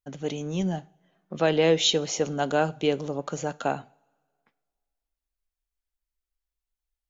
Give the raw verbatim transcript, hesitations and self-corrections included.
на дворянина, валяющегося в ногах беглого казака.